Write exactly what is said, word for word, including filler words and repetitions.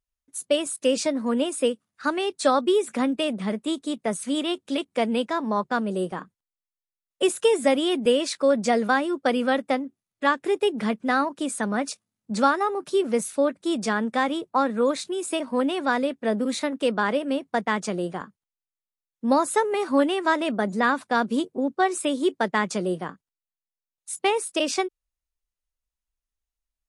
Space station होने से हमें चौबीस घंटे धरती की तस्वीरें क्लिक करने का मौका मिलेगा। इसके जरिए देश को जलवायु परिवर्तन, प्राकृतिक घटनाओं की समझ, ज्वालामुखी विस्फोट की जानकारी और रोशनी से होने वाले प्रदूषण के बारे में पता चलेगा। मौसम में होने वाले बदलाव का भी ऊपर से ही पता चलेगा। Space station